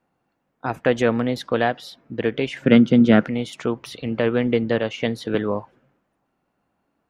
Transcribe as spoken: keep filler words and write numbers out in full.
After Germany's collapse, British, French and Japanese troops intervened in the Russian Civil War.